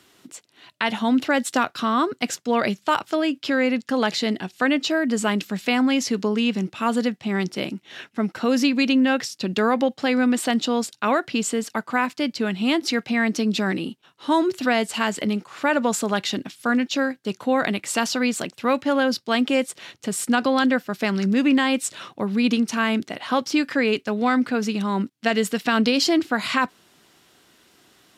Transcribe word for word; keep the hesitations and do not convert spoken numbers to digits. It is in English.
At home threads dot com, explore a thoughtfully curated collection of furniture designed for families who believe in positive parenting. From cozy reading nooks to durable playroom essentials, our pieces are crafted to enhance your parenting journey. HomeThreads has an incredible selection of furniture, decor, and accessories like throw pillows, blankets, to snuggle under for family movie nights or reading time that helps you create the warm, cozy home that is the foundation for happy